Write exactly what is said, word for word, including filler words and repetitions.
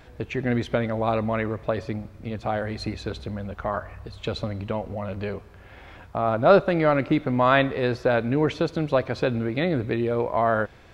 that you're going to be spending a lot of money replacing the entire A C system in the car. It's just something you don't want to do. Uh, another thing you want to keep in mind is that newer systems, like I said in the beginning of the video, are